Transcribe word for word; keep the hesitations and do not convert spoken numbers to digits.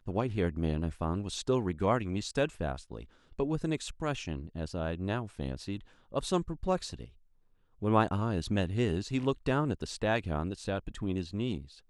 The white-haired man, I found, was still regarding me steadfastly, but with an expression, as I now fancied, of some perplexity. When my eyes met his, he looked down at the staghound that sat between his knees.